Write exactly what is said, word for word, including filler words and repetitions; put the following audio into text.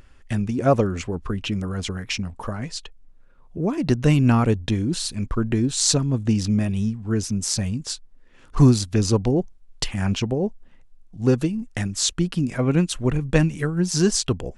and the others were preaching the resurrection of Christ, why did they not adduce and produce some of these many risen saints whose visible, tangible, living, and speaking evidence would have been irresistible?